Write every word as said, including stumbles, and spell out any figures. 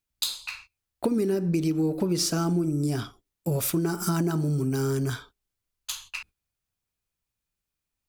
kkumi na bbiri bw'okubisaamu nnya ofuna ana mu munaana.